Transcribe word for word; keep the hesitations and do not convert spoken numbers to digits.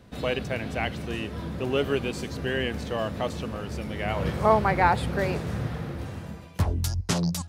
Flight attendants actually deliver this experience to our customers in the galley. Oh my gosh, great.